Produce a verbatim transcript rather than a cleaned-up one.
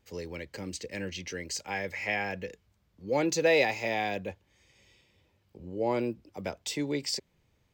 when it comes to energy drinks. I've had one today. I had one about two weeks ago.